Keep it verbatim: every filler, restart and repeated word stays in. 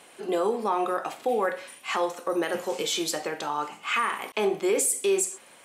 no longer afford health or medical issues that their dog had. And this is